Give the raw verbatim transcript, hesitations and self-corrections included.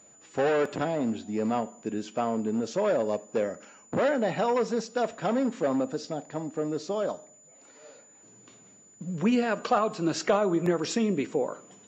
Four times the amount that is found in the soil up there. Where in the hell is this stuff coming from if it's not come from the soil? We have clouds in the sky we've never seen before.